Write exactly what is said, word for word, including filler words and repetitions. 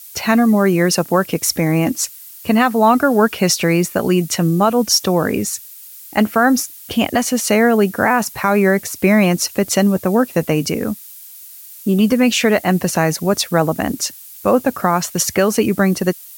ten or more years of work experience can have longer work histories that lead to muddled stories, and firms can't necessarily grasp how your experience fits in with the work that they do. You need to make sure to emphasize what's relevant, both across the skills that you bring to the